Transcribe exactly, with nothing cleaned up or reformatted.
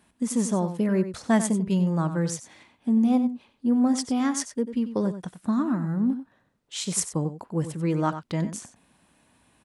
This is all very pleasant being lovers, and then you must ask the people at the farm. She spoke with reluctance.